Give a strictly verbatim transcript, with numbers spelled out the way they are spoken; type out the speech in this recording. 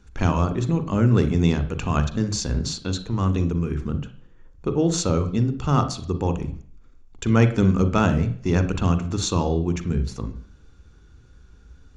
Power is not only in the appetite and sense as commanding the movement, but also in the parts of the body, to make them obey the appetite of the soul which moves them.